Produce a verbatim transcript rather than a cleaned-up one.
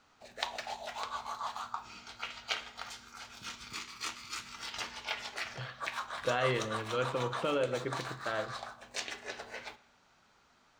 تعين يعني لو انت مقتنع انك انت كنت عارف.